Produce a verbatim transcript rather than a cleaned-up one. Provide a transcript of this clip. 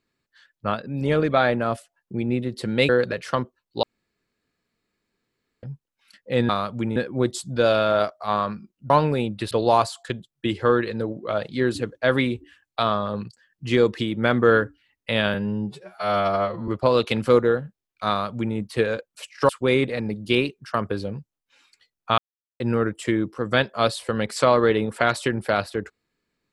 Not nearly by enough. We needed to make sure that Trump lost. And uh, we need, which the um, wrongly just the loss could be heard in the uh, ears of every um, G O P member and uh, Republican voter. Uh, we need to persuade and negate Trumpism uh, in order to prevent us from accelerating faster and faster